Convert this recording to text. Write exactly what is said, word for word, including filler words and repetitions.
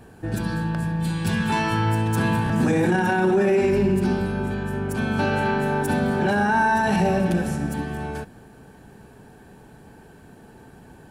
When I wake and I had nothing,